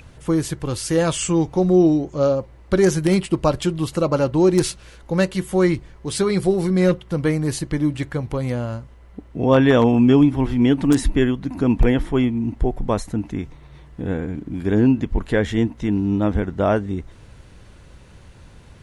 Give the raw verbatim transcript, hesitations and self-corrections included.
foi esse processo? Como uh, presidente do Partido dos Trabalhadores, como é que foi o seu envolvimento também nesse período de campanha? Olha, o meu envolvimento nesse período de campanha foi um pouco bastante uh, grande, porque a gente, na verdade,